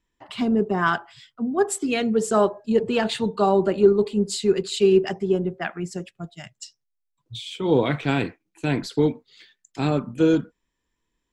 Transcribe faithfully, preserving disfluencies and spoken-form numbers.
came about, and what's the end result, the actual goal that you're looking to achieve at the end of that research project? Sure. Okay. Thanks. Well, uh, the